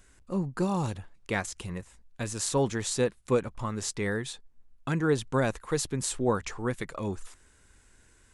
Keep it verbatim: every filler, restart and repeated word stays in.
"Oh, God!" gasped Kenneth, as the soldier set foot upon the stairs. Under his breath, Crispin swore a terrific oath.